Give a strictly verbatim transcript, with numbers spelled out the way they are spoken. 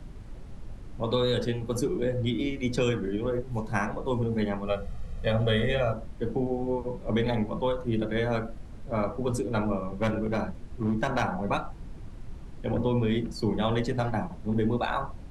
Bọn tôi ở trên quân sự ấy, nghĩ đi chơi bởi vì lúc đấy một tháng bọn tôi mới được về nhà một lần. Thì hôm đấy ờ, cái khu ở bên ngành bọn tôi thì là cái ờ, ờ, khu quân sự nằm ở gần với cả núi Tam Đảo ngoài Bắc. Thì bọn tôi mới rủ nhau lên trên Tam Đảo lúc đấy mưa bão.